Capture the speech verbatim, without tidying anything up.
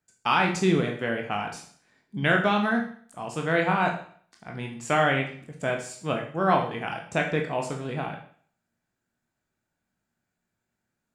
I, too, am very hot. Nerd Bomber, also very hot. I mean, sorry if that's... Look, we're all really hot. Tech Dick, also really hot.